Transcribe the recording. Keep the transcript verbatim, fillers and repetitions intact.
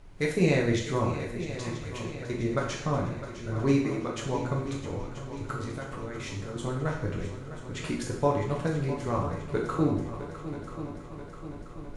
If the air is dry, the temperature may be much higher and we be much more comfortable because evaporation goes on rapidly, which keeps the body not only dry but cool.